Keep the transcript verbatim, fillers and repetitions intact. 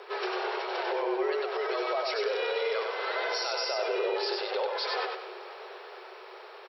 We're in the Bruno Battery, and the um, sad, sad little city dogs.